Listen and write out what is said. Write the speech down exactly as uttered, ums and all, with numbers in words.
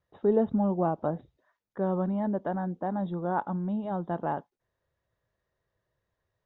filles molt guapes, que venien de tant en tant a jugar amb mi al terrat.